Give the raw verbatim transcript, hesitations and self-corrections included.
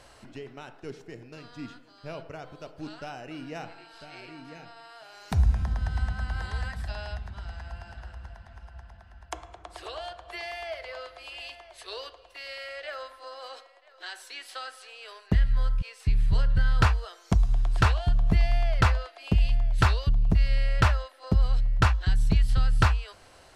D J Matheus Fernandes é o brabo da putaria. putaria. Nasci sozinho, mesmo que se foda o amor. Solteiro eu vim, solteiro eu vou. Nasci sozinho.